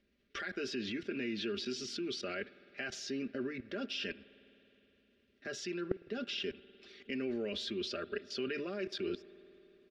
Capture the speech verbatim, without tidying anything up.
practices euthanasia or assisted suicide has seen a reduction, has seen a reduction in overall suicide rates. So they lied to us.